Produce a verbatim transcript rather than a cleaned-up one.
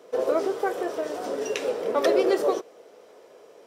Тоже так это. А вы видели, сколько